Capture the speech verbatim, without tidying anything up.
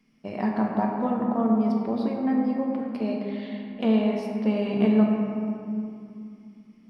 eh, acampar con, con mi esposo y un amigo porque este, en lo